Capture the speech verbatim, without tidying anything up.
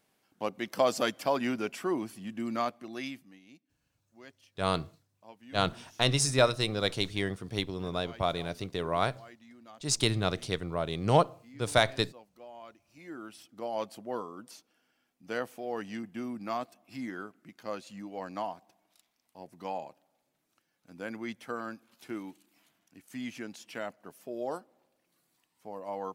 But because I tell you the truth, you do not believe me, which Done. Of you Done. And this is the other thing that I keep hearing from people in the Labour Party, and I think they're right. Just get another Kevin Rudd in. Not the fact that God hears God's words, therefore you do not hear because you are not of God. And then we turn to Ephesians chapter four for our